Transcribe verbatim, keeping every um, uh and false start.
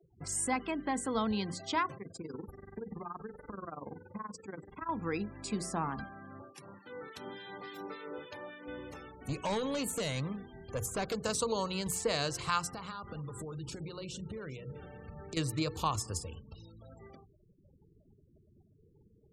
Second Thessalonians chapter two with Robert Furrow, pastor of Calvary, Tucson. The only thing that Second Thessalonians says has to happen before the tribulation period is the apostasy.